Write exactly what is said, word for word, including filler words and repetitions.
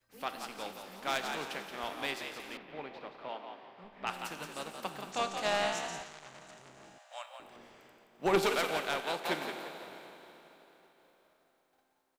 Fantasy Golf. Guys, go check them out. Amazing company, Wallix dot com. Back to the motherfucking podcast. What is up, everyone? Uh, welcome.